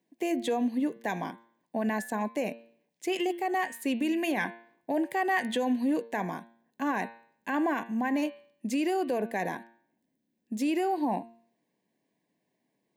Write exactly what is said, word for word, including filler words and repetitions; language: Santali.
ᱛᱮ ᱡᱚᱢ ᱦᱩᱭᱩᱜ ᱛᱟᱢᱟ᱾ ᱚᱱᱟ ᱥᱟᱶᱛᱮ ᱪᱮᱫ ᱞᱮᱠᱟᱱᱟᱜ ᱥᱤᱵᱤᱞ ᱢᱮᱭᱟ ᱚᱱᱠᱟᱱᱟᱜ ᱡᱚᱢ ᱦᱩᱭᱩᱜ ᱛᱟᱢᱟ ᱟᱨ ᱟᱢᱟᱜ ᱢᱟᱱᱮ ᱡᱤᱨᱟᱹᱣ ᱫᱚᱨᱠᱟᱨᱟ᱾ ᱡᱤᱨᱟᱹᱣ ᱦᱚᱸ